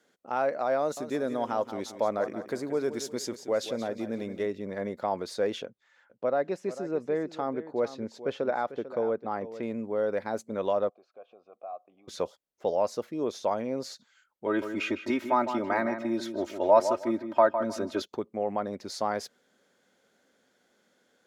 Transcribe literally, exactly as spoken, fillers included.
I, I honestly didn't know how to respond I, because it was a dismissive question. I didn't engage in any conversation. But I guess this is a very timely question, especially after COVID nineteen, where there has been a lot of discussions about the use of philosophy or science, or if we should defund humanities or philosophy departments and just put more money into science.